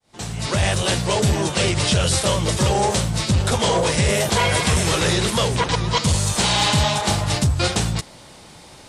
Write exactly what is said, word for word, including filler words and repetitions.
Rattle and roll, baby, just on the floor. Come over here and do a little more.